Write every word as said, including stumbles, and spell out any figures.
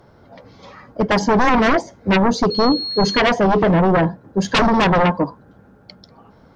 Eta zorionez, nagusiki, euskaraz egiten ari da, euskalduna delako.